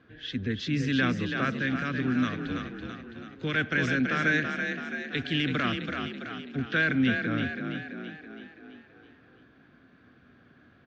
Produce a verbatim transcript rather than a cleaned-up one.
și deciziile adoptate în cadrul NATO, cu o reprezentare echilibrată, puternică,